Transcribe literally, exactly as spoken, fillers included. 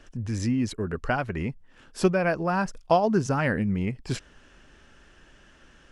disease or depravity, so that at last all desire in me to